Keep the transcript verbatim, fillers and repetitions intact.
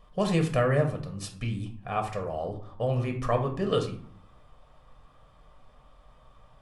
What if their evidence be, after all, only probability?